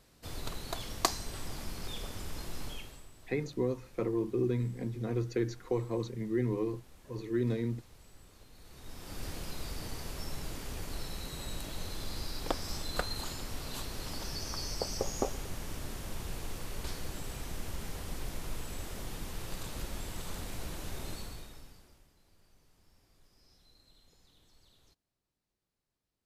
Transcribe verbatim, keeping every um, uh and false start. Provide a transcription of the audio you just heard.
Haynesworth Federal Building and United States Courthouse in Greenville was renamed